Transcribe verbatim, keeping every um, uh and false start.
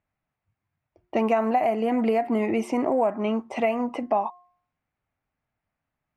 Den gamla älgen blev nu i sin ordning trängd tillbaka.